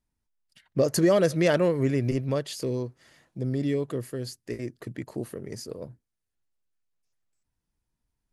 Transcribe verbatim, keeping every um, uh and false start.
But to be honest, me, I don't really need much, so the mediocre first date could be cool for me. So